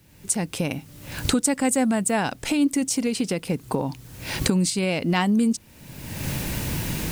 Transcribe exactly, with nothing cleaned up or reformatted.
도착해 도착하자마자 페인트 칠을 시작했고 동시에 난민